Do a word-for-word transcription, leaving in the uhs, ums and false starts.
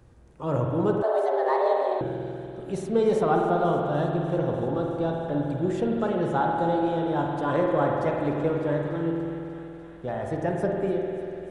और हुकूमत का तो इसमें ये सवाल पैदा होता है कि फिर हुकूमत क्या कंट्रीब्यूशन पर इन्हिसार करेगी, यानी आप चाहें तो आज चेक लिखें और चाहें तो ना लिखें, क्या ऐसे चल सकती है?